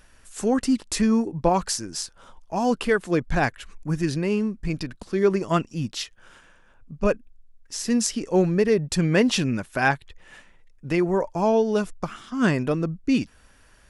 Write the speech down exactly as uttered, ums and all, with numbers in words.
Forty-two boxes, all carefully packed, with his name painted clearly on each. But since he omitted to mention the fact, they were all left behind on the beach.